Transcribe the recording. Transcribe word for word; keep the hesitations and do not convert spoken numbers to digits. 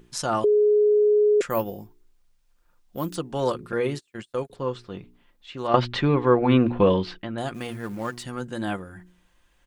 Sal trouble. Once a bullet grazed her so closely, she lost two of her wing quills, and that made her more timid than ever.